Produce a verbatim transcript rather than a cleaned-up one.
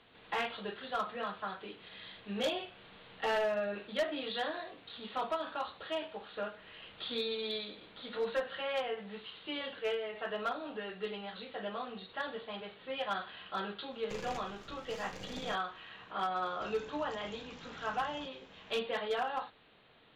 être de plus en plus en santé. Mais euh, il y a des gens qui ne sont pas encore prêts pour ça, qui, qui trouvent ça très difficile, très, ça demande de, de l'énergie, ça demande du temps de s'investir en, en auto-guérison, en auto-thérapie, en, en auto-analyse, tout le travail intérieur